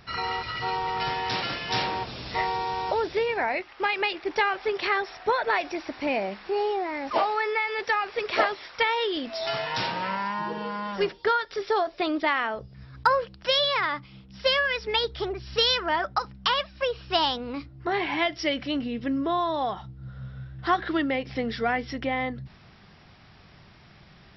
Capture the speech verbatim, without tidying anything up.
Or zero might make the dancing cow spotlight disappear. Zero. Oh, and then the dancing cow stage. We've got to sort things out. Oh dear! Zero is making zero of everything. My head's aching even more. How can we make things right again?